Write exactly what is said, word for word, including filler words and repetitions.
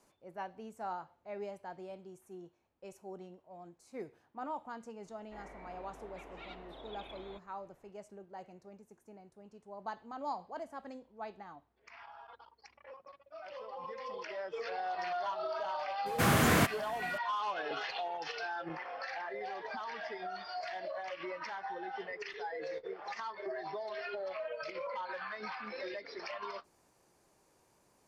is that these are areas that the N D C is holding on to. Manuel Kranting is joining us from Ayawaso, West Virginia. We'll pull up for you how the figures look like in twenty sixteen and twenty twelve. But Manuel, what is happening right now? So, yes, um, twelve hours of um, uh, you know, counting and uh, the entire coalition exercise. We have the results for the parliamentary election.